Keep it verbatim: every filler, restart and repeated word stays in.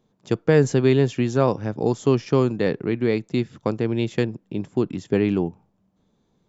Japan's surveillance result have also shown that radioactive contamination in food is very low